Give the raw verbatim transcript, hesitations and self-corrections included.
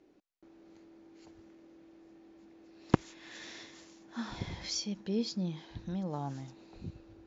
все песни миланы